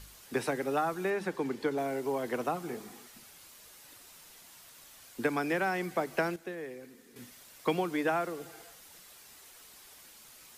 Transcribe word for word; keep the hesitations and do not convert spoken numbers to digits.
Desagradable se convirtió en algo agradable. De manera impactante, ¿cómo olvidar